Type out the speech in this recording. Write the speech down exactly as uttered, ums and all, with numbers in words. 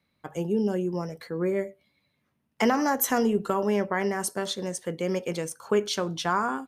and you know you want a career, and I'm not telling you go in right now, especially in this pandemic, and just quit your job.